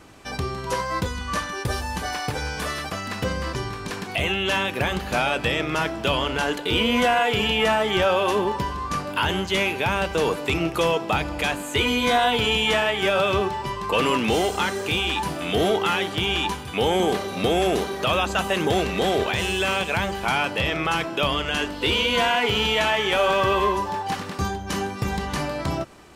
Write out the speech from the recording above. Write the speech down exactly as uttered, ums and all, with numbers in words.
En la granja de McDonald, E I E I O, han llegado cinco vacas, E I E I O, con un mu aquí, mu allí, mu, mu, todas hacen mu, mu. En la granja de McDonald, E I E I O.